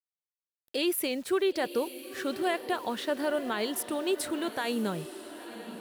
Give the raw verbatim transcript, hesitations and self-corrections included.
এই সেঞ্চুরিটা তো শুধু একটা অসাধারণ মাইলস্টোনই ছুঁল তাই নয়।